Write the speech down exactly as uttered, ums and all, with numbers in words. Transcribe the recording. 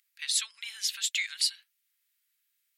Personlighedsforstyrrelse.